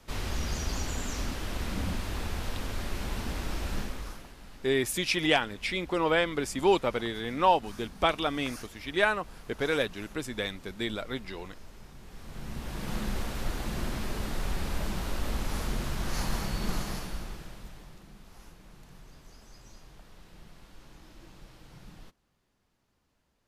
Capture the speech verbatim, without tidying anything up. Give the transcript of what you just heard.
E siciliane, cinque novembre si vota per il rinnovo del Parlamento siciliano e per eleggere il presidente della regione.